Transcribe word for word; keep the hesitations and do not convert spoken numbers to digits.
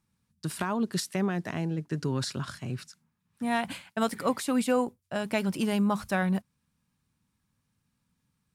de vrouwelijke stem uiteindelijk de doorslag geeft. Ja, en wat ik ook sowieso... Uh, kijk, want iedereen mag daar